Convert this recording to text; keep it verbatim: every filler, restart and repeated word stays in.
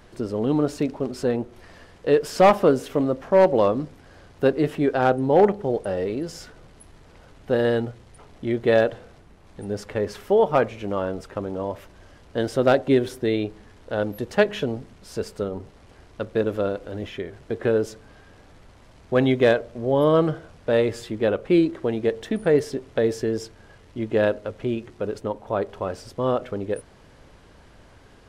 There's Illumina sequencing. It suffers from the problem that if you add multiple A's, then you get, in this case, four hydrogen ions coming off, and so that gives the um, detection system a bit of a, an issue, because when you get one base, you get a peak. When you get two base bases, you get a peak, but it's not quite twice as much. When you get